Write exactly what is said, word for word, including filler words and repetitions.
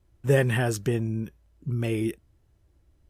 then has been made